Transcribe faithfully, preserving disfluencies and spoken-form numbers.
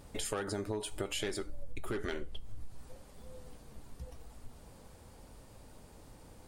for example, to purchase equipment.